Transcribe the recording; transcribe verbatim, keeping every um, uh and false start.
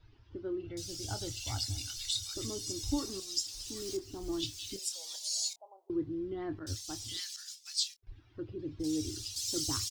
to the leaders of the other squadron. But most importantly, she needed someone, someone who would never question her capabilities, her back.